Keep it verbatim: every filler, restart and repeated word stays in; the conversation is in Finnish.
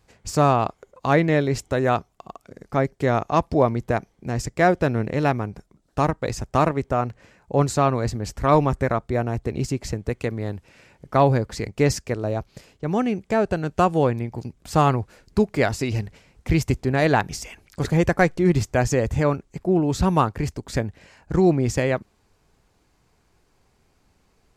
saa aineellista ja kaikkea apua, mitä näissä käytännön elämän tarpeissa tarvitaan, on saanut esimerkiksi traumaterapia näiden Isiksen tekemien kauheuksien keskellä ja, ja monin käytännön tavoin niin kuin saanut tukea siihen kristittynä elämiseen, koska heitä kaikki yhdistää se, että he, on, he kuuluu samaan Kristuksen ruumiiseen ja